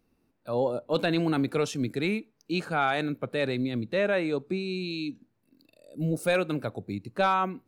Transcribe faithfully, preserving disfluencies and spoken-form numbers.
Ό, όταν ήμουν μικρός ή μικρή, είχα έναν πατέρα ή μία μητέρα οι οποίοι μου φέρονταν κακοποιητικά,